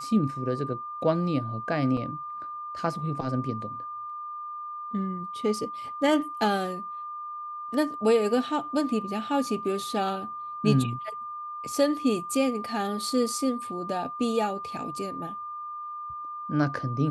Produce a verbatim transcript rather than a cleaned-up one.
幸福的这个观念和概念，它是会发生变动的。嗯，确实。那呃，那我有一个好问题比较好奇，比如说，你觉得身体健康是幸福的必要条件吗？那肯定。